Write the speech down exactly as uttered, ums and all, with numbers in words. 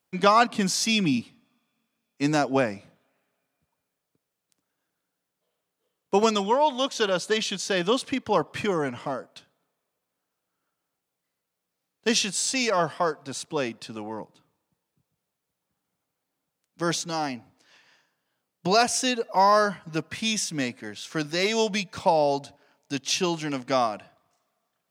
God can see me in that way. But when the world looks at us, they should say, those people are pure in heart. They should see our heart displayed to the world. Verse nine. Blessed are the peacemakers, for they will be called the children of God.